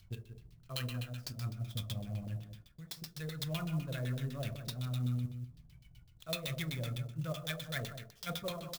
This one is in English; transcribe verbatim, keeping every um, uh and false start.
to, to color guests. Um, I'm so far along. There was one that I really liked. Um, oh yeah, here we go. The, I was right. Upvote